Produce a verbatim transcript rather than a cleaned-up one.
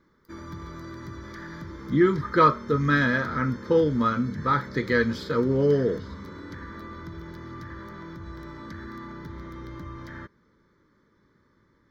You've got the mayor and Pullman backed against a wall.